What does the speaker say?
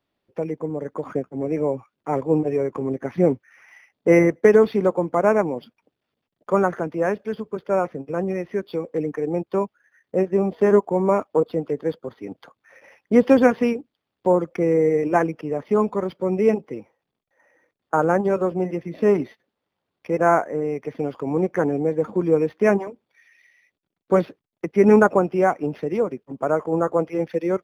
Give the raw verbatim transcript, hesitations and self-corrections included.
tal y como recoge, como digo, algún medio de comunicación. Eh, pero si lo comparáramos con las cantidades presupuestadas en el año dieciocho, el incremento es de un cero coma ochenta y tres por ciento. Y esto es así porque la liquidación correspondiente al año dos mil dieciséis, que era eh, que se nos comunica en el mes de julio de este año, pues tiene una cuantía inferior, y comparar con una cuantía inferior